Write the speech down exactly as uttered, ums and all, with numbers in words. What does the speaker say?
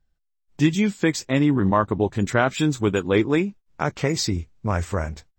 Did you fix any remarkable contraptions with it lately? Ah, Casey, my friend.